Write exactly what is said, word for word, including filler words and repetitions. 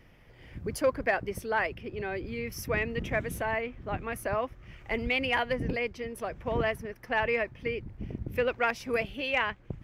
We talk about this lake, you know, you've swam the Traversay like myself, and many other legends like Paul Asmuth, Claudio Plitt, Philip Rush, who are here